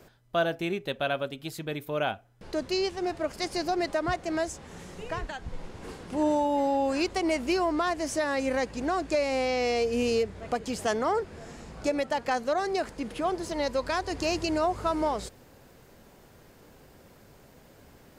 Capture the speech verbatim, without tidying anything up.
Παρατηρείται παραβατική συμπεριφορά. Το τι είδαμε προχτές εδώ με τα μάτια μας, που ήταν δύο ομάδες Ιρακινών και Πακιστανών και με τα καδρόνια χτυπιόντουσαν εδώ κάτω και έγινε ο χαμός.